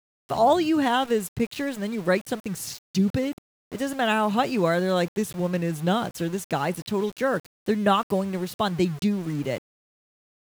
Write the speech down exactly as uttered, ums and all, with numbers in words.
If all you have is pictures and then you write something stupid, it doesn't matter how hot you are. They're like, this woman is nuts or this guy's a total jerk. They're not going to respond. They do read it.